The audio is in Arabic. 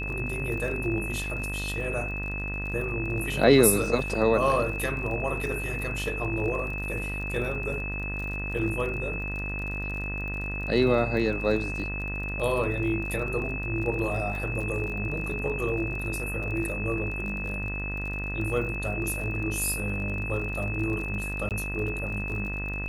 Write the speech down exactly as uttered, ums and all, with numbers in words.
والدنيا تلج ومفيش حد في الشارع، فاهم، ومفيش حد ايوه بس بالظبط. هو ال- اه كام عمارة كده فيها كام شقة منورة، كان الكلام ده، الفايب ده. ايوه هي الفايبز دي. اه يعني الكلام ده ممكن برضه احب اجربه. ممكن برضه لو ممكن اسافر امريكا اجرب ال- الفايب بتاع لوس انجلوس، آه، الفايب بتاع نيويورك وتايمز سكوير، الكلام ده كله.